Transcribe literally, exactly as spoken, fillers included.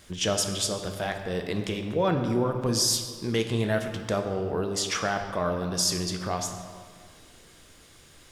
adjustment just off the fact that in game one, New York was making an effort to double or at least trap Garland as soon as he crossed